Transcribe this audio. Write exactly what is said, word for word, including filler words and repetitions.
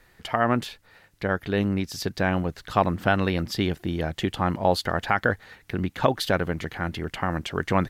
retirement. Derek Ling needs to sit down with Colin Fennelly and see if the uh, two-time All-Star attacker can be coaxed out of inter-county retirement to rejoin the